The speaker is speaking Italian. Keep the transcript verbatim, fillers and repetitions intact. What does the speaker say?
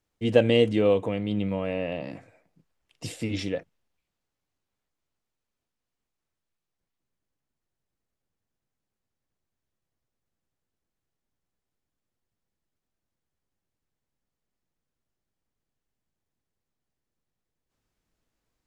vita medio come minimo è difficile.